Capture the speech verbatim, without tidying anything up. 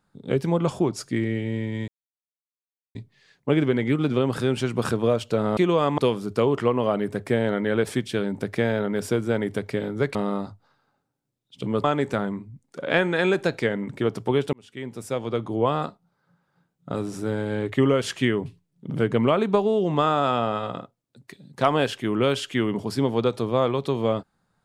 הייתי מאוד לחוץ, כי... מה נגיד, בנגיעות לדברים אחרים שיש בחברה, שאתה... כאילו, טוב, זה טעות, לא נורא, אני אתקן, אני אעלה פיצ'ר, אני אתקן, אני אעשה את זה, אני אתקן, זה כאילו... שאתה אומר, מה אני טיים? אין, אין לתקן, כאילו, אתה פוגש את המשקיעים, אתה עושה עבודה גרועה, אז כאילו לא ישקיעו. וגם לא היה לי ברור מה... כמה ישקיעו, לא ישקיעו, אם אנחנו עושים עבודה טובה, לא טובה.